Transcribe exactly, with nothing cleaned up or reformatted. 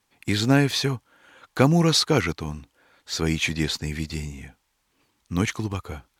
И, зная все, кому расскажет он свои чудесные видения? Ночь глубока.